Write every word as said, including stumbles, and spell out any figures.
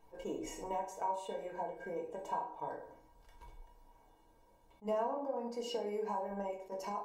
piece. Next, I'll show you how to create the top part. Now I'm going to show you how to make the top